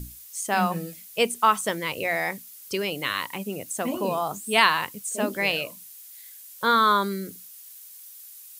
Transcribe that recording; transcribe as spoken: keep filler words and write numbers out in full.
So mm-hmm. it's awesome that you're doing that. I think it's so Thanks. cool. Yeah, it's so Thank great. You. Um,